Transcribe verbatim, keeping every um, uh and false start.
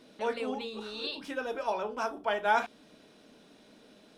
เร็วๆนี้กูคิดอะไรไม่ออกแล้วมึงพากูไปนะ